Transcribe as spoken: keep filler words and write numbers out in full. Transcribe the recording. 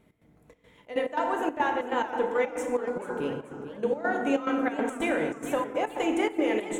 And if that wasn't bad enough, the brakes weren't working, nor the on-ground steering. So if they did manage